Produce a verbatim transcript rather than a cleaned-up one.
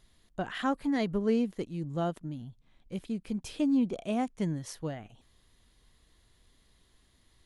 But how can I believe that you love me if you continue to act in this way?